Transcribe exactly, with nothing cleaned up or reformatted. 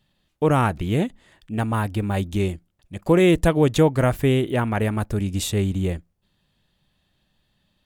ũrathiĩ na mangĩ maingĩ. Nĩ kũrĩ ĩtagwo geography ya marĩa matũrigicĩirie.